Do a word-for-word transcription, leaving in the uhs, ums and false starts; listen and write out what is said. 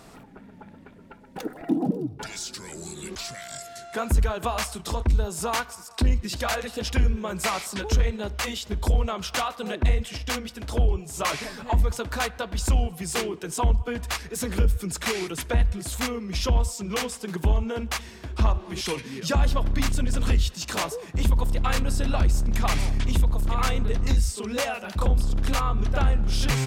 Ganz egal was du Trottel sagst, es klingt nicht geil, ich erstimme meinen Satz. Und der Train hat dich ne Krone am Start und dann endlich stimme ich den Thronsaal. Aufmerksamkeit hab ich sowieso, dein Soundbild ist ein Griff ins Klo. Das Battle ist für mich chancenlos, denn gewonnen hab ich schon. Ja, ich mach Beats und die sind richtig krass. Ich verkauf dir einen, das ihr leisten kann. Ich verkauf dir einen, der ist so leer, da kommst du klar mit deinem Beschiss.